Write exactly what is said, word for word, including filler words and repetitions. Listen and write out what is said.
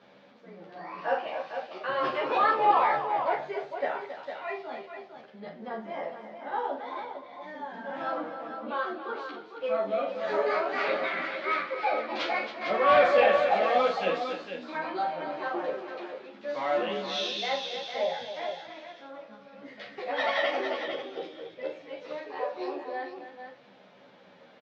Okay, okay. Um, and one more. What's this stuff? No, no, this. Oh, um, Neurosis, neurosis. Barley. That's it there. This, this one, apples,